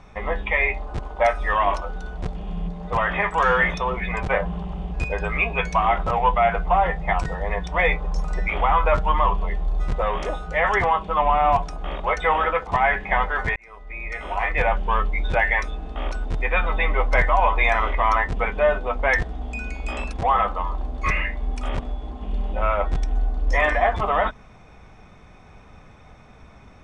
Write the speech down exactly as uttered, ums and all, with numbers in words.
In this case, that's your office. So our temporary solution is this. There's a music box over by the prize counter, and it's rigged to be wound up remotely. So just every once in a while, switch over to the prize counter video feed and wind it up for a few seconds. It doesn't seem to affect all of the animatronics, but it does affect one of them. uh, and as for the rest